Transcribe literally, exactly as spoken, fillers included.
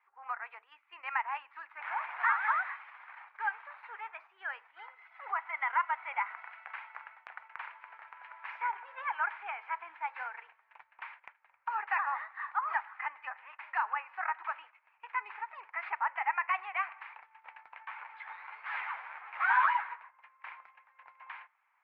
Humorroiori zinemara itzultzeko? Ah, ah! Kontu zure desioekin, guazen harrapatzera. Sarbidea lortzea esaten zaio horri. Hor dago, nafkante horrek gaua izorratuko dit, eta mikrofon kaxa bat darama gainera.